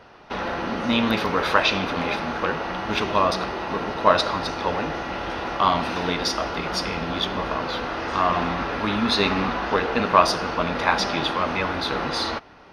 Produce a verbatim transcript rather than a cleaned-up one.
namely for refreshing information from Twitter, which requires, requires constant polling um, for the latest updates in user profiles. Um, we're using, we're in the process of implementing task queues for our mailing service.